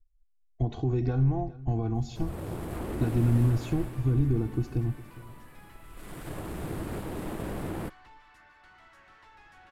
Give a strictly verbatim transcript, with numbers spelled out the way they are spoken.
On trouve également, en valencien, la dénomination vallée de la Costera.